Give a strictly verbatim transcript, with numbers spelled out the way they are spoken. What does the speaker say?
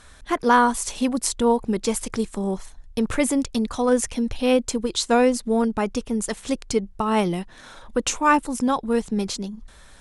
At last he would stalk majestically forth, imprisoned in collars compared to which those worn by Dickens's afflicted Byler were trifles not worth mentioning.